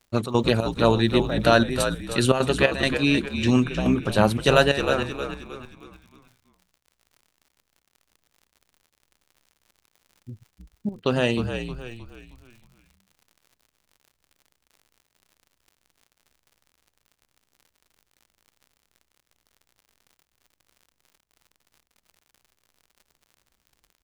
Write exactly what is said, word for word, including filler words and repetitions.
फसलों की हालत खराब होती थी पैंतालीस, इस बार तो कह रहे हैं कि जून के टाइम में पचास में चला जाएगा। तो है ही।